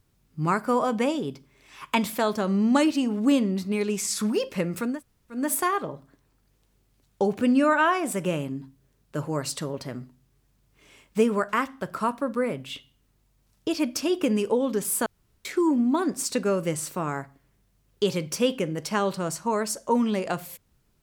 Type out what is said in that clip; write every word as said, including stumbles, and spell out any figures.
Marco obeyed, and felt a mighty wind nearly sweep him from the, from the saddle. "Open your eyes again," the horse told him. They were at the copper bridge. It had taken the oldest son two months to go this far. It had taken the Taltos horse only a few